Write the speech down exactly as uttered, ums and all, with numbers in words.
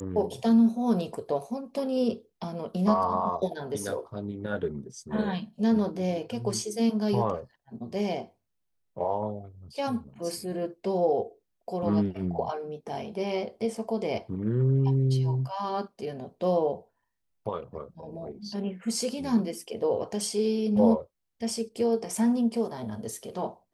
こううん。北の方に行くと、本当にあの田舎のああ、方なんですよ。田舎になるんですね。はい。なうん。ので、結構自然が豊はい。かなので、ああ、キャそうンプすなんですね。ると、ころうが結構ん。あるみたいで、で、そこでうキャンプしようーん。かっていうのと、はいはいはい。もういいですね。本当に不思議うん。なんですけど、私の、はい。私兄弟、さんにん兄弟なんですけど、